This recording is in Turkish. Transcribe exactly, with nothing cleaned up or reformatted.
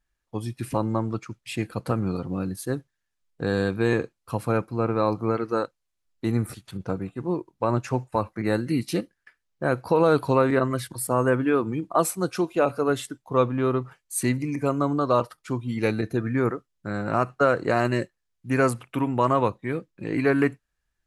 pozitif anlamda çok bir şey katamıyorlar maalesef. Ee, ve kafa yapıları ve algıları da benim fikrim tabii ki bu. Bana çok farklı geldiği için ya kolay kolay bir anlaşma sağlayabiliyor muyum? Aslında çok iyi arkadaşlık kurabiliyorum. Sevgililik anlamında da artık çok iyi ilerletebiliyorum. Ee, hatta yani biraz bu durum bana bakıyor. Ee,